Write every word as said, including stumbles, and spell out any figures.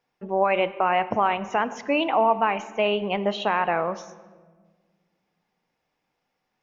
Avoid it by applying sunscreen or by staying in the shadows.